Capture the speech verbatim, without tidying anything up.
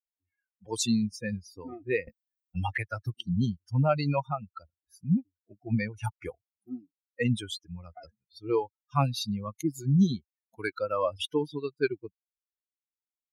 戊辰戦争で負けた時に、隣の藩からですね、お米をひゃっぴょう援助してもらった。それを藩士に分けずに、これからは人を育てること